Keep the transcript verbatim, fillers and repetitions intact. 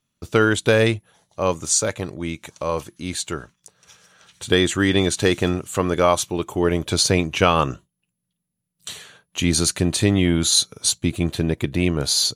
Thursday of the second week of Easter. Today's reading is taken from the Gospel according to Saint John. Jesus continues speaking to Nicodemus